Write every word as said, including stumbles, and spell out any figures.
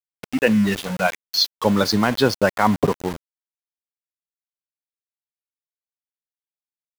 eren llegendaris, com les imatges de Camp Profund.